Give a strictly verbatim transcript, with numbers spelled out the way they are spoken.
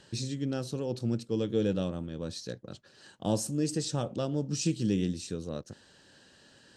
beşinci günden sonra otomatik olarak öyle davranmaya başlayacaklar. Aslında işte şartlanma bu şekilde gelişiyor zaten.